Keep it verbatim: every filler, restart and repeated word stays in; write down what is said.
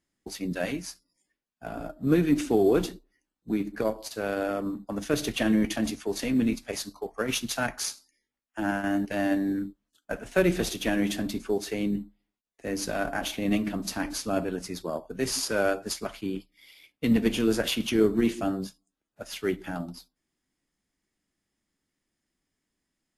fourteen days. Uh, moving forward, we've got um, on the first of January twenty fourteen, we need to pay some corporation tax, and then at the thirty-first of January twenty fourteen, there's uh, actually an income tax liability as well. But this uh, this lucky individual is actually due a refund of three pounds.